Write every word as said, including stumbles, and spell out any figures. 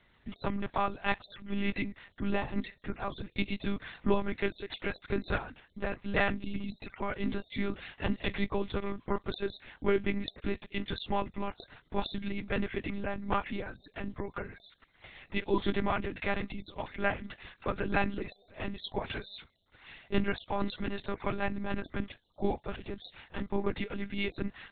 In some Nepal acts relating to land two thousand eighty-two, lawmakers expressed concern that land leased for industrial and agricultural purposes were being split into small plots, possibly benefiting land mafias and brokers. They also demanded guarantees of land for the landless and squatters. In response, Minister for Land Management, Cooperatives and Poverty Alleviation,